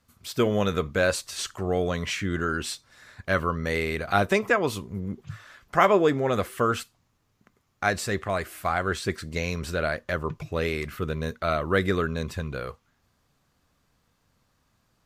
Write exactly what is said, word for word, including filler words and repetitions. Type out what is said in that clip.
still one of the best scrolling shooters ever made. I think that was probably one of the first, I'd say probably five or six games that I ever played for the uh, regular Nintendo.